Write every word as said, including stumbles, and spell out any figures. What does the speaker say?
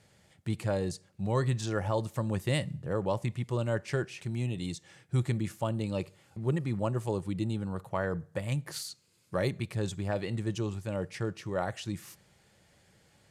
because mortgages are held from within. There are wealthy people in our church communities who can be funding. Like, wouldn't it be wonderful if we didn't even require banks, right? Because we have individuals within our church who are actually